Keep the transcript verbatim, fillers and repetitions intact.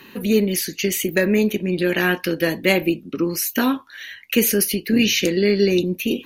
Viene successivamente migliorato da David Bristow, che sostituisce le lenti